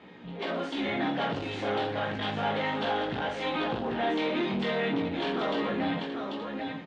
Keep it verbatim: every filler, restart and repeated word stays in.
Kabisa kana zalenga kasi kuna nilite niliona